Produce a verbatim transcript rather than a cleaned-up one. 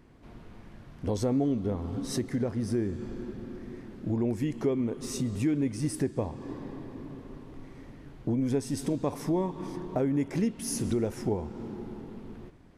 Dans un monde sécularisé, où l'on vit comme si Dieu n'existait pas, où nous assistons parfois à une éclipse de la foi,